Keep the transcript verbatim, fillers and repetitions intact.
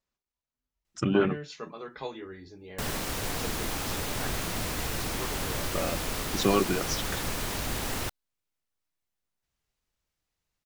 Some miners from other collieries in the area. Zordiast.